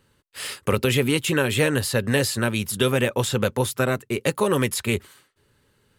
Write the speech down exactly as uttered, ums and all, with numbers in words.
Protože většina žen se dnes navíc dovede o sebe postarat i ekonomicky,